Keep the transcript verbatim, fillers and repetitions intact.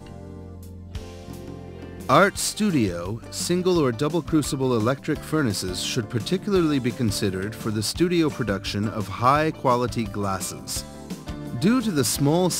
Art Studio single or double crucible electric furnaces should particularly be considered for the studio production of high-quality glasses. Due to the small